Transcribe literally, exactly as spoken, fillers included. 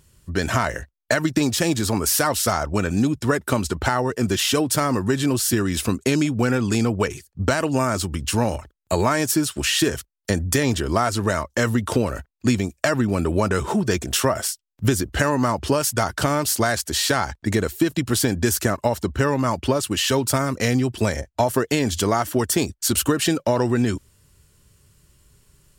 been higher. Everything changes on the South Side when a new threat comes to power in the Showtime original series from Emmy winner Lena Waithe. Battle lines will be drawn, alliances will shift, and danger lies around every corner, leaving everyone to wonder who they can trust. Visit ParamountPlus.com slash The Chi to get a fifty percent discount off the Paramount Plus with Showtime annual plan. Offer ends July fourteenth. Subscription auto-renew.